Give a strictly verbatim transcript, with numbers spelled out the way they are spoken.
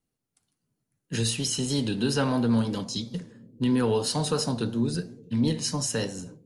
Je suis saisi de deux amendements identiques, numéros cent soixante-douze et mille cent seize.